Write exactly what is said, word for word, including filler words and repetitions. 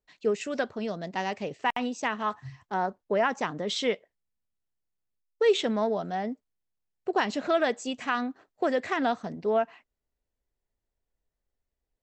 有书的朋友们，大家可以翻一下哈。呃，我要讲的是，为什么我们不管是喝了鸡汤，或者看了很多